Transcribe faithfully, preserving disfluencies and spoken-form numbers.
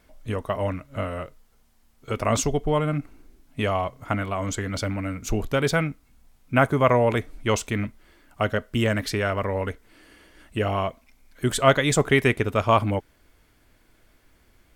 joka on ö, transsukupuolinen, ja hänellä on siinä semmoinen suhteellisen näkyvä rooli, joskin aika pieneksi jäävä rooli. Ja yksi aika iso kritiikki tätä hahmoa